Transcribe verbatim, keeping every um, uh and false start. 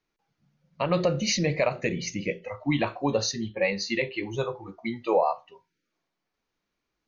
Hanno tantissime caratteristiche, tra cui la coda semiprensile che usano come quinto arto.